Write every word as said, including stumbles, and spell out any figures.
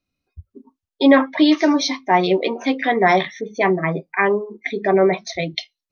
Un o'r prif gymwysiadau yw integrynau ffwythiannau angrigonometrig.